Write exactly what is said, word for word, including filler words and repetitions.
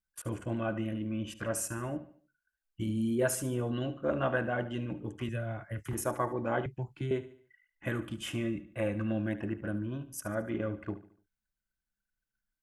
Sou formado em administração e assim, eu nunca, na verdade, nu- eu fiz a, eu fiz essa faculdade porque era o que tinha é, no momento ali para mim, sabe? É o que eu